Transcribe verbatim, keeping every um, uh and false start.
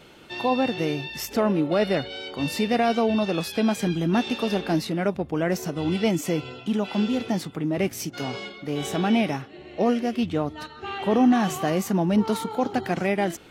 Cover de Stormy Weather, considerado uno de los temas emblemáticos del cancionero popular estadounidense, y lo convierte en su primer éxito. De esa manera, Olga Guillot corona hasta ese momento su corta carrera al